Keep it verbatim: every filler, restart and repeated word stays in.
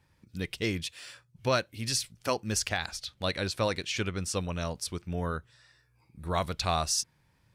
Nick Cage, but he just felt miscast. Like, I just felt like it should have been someone else with more gravitas.